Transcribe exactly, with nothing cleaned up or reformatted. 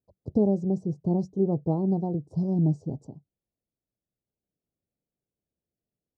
ktoré sme si starostlivo plánovali celé mesiace.